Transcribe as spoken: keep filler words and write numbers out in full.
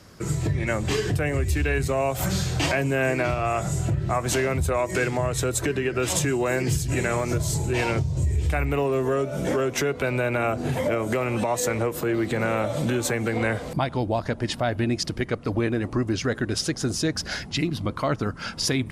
You know, technically two days off, and then uh, obviously going into off day tomorrow. So it's good to get those two wins, you know, on this, you know, kind of middle of the road road trip, and then uh, you know, going into Boston, hopefully we can uh, do the same thing there. Michael Wacha pitched five innings to pick up the win and improve his record to six and six. James MacArthur saved